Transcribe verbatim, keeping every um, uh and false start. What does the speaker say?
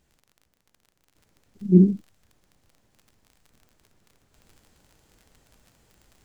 Ừ.